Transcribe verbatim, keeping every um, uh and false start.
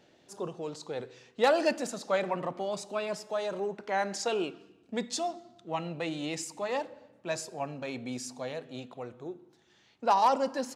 ஒரு whole square. L H S square பண்றப்போ square square root cancel, மிச்சம் one by a square plus one by b square equal to இந்த R H S